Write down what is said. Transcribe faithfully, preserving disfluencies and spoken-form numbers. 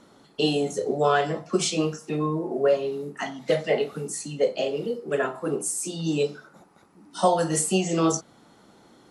is one, pushing through when I definitely couldn't see the end, when I couldn't see how the season was